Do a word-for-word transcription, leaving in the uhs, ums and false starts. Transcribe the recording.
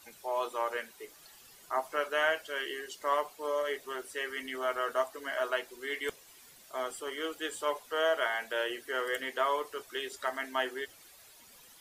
pause or anything. After that uh, you stop, uh, it will save in your uh, document uh, like video. Uh, so use this software, and uh, if you have any doubt, please comment my video.